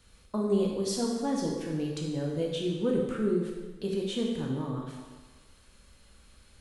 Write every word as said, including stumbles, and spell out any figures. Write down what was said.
Only it was so pleasant for me to know that you would approve if it should come off.